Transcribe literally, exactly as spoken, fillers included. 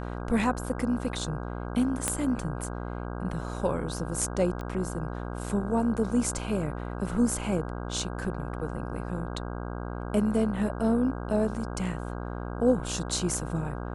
perhaps the conviction and the sentence, and the horrors of a state prison for one the least hair of whose head she could not willingly hurt. And then her own early death, or should she survive,